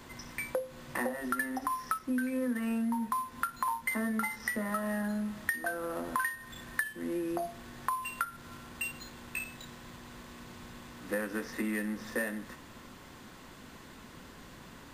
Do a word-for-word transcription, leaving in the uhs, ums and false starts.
as if healing and cemetery. There's a sea in scent